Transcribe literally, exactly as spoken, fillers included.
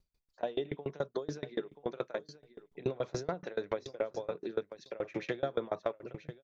Tá ele contra dois zagueiros, contra-ataque. Ele não vai fazer nada, ele vai esperar a bola, ele vai esperar o time chegar, vai matar o time chegar.